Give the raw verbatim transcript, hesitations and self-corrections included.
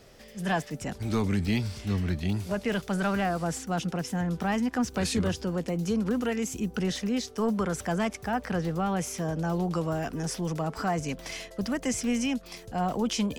Здравствуйте. Добрый день, добрый день. Во-первых, поздравляю вас с вашим профессиональным праздником. Спасибо, Спасибо, что в этот день выбрались и пришли, чтобы рассказать, как развивалась налоговая служба Абхазии. Вот в этой связи э, очень